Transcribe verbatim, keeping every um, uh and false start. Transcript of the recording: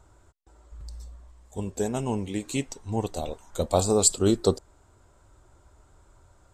Contenen un líquid mortal, capaç de destruir tot.